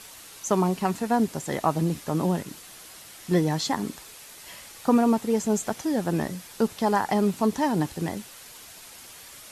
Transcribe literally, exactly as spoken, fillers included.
som man kan förvänta sig av en nittonåring. Blir jag känd? Kommer de att resa en staty över mig? Uppkalla en fontän efter mig?